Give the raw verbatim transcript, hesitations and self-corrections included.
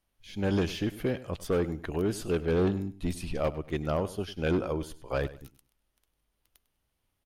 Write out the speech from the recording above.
Schnelle Schiffe erzeugen größere Wellen, die sich aber genauso schnell ausbreiten.